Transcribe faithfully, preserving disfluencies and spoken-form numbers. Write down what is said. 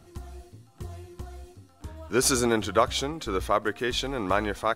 This is an introduction to the fabrication and manufacturing